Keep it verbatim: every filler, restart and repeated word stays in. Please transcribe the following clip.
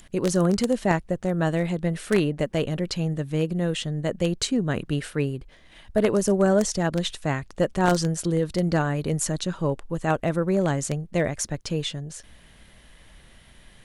It was owing to the fact that their mother had been freed that they entertained the vague notion that they too might be freed, but it was a well-established fact that thousands lived and died in such a hope without ever realizing their expectations.